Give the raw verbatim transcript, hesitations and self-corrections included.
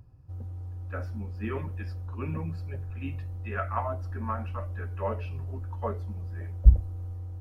Das Museum ist Gründungsmitglied der Arbeitsgemeinschaft der Deutschen Rotkreuz-Museen.